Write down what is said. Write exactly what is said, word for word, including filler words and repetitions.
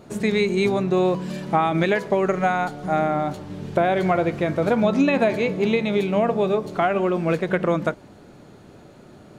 ಈ ಒಂದು ಮಿಲೆಟ್ ಪೌಡರ್ನ ತಯಾರಿ ಮಾಡೋದಕ್ಕೆ ಅಂತಂದರೆ ಮೊದಲನೇದಾಗಿ ಇಲ್ಲಿ ನೀವು ಇಲ್ಲಿ ನೋಡ್ಬೋದು ಕಾಳುಗಳು ಮೊಳಕೆ ಕಟ್ಟಿರುವಂಥ